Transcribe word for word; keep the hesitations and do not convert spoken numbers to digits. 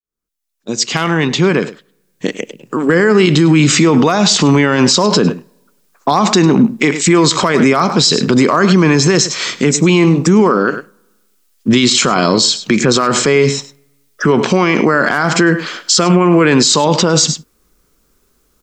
That's counterintuitive. Rarely do we feel blessed when we are insulted. Often it feels quite the opposite. But the argument is this: if we endure these trials because our faith to a point where after someone would insult us